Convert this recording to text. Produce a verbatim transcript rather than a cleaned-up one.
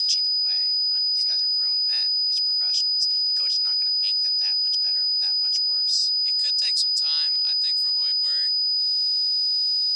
either way. I mean, these guys are grown men. These are professionals. The coach is not going to make them that much better and that much worse. It could take some time, I think, for Hoiberg.